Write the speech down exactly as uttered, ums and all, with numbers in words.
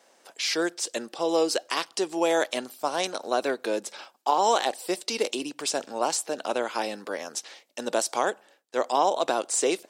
shirts and polos, activewear, and fine leather goods, all at fifty to eighty percent less than other high-end brands. And the best part? They're all about safe,